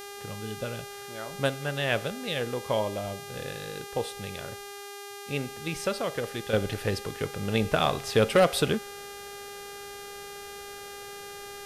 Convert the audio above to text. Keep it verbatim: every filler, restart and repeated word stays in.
dem vidare. Ja. Men, men även mer lokala eh, postningar. In, vissa saker har flyttat över till Facebookgruppen, men inte allt. Så jag tror absolut